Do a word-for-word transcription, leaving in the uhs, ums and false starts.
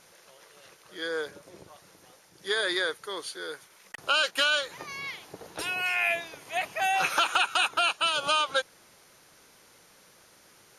Yeah. Yeah, yeah, of course, yeah. Okay. Hello, Vicky! Lovely.